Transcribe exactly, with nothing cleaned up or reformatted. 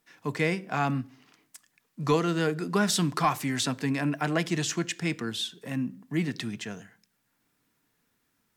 Okay, um, go to the go have some coffee or something, and I'd like you to switch papers and read it to each other.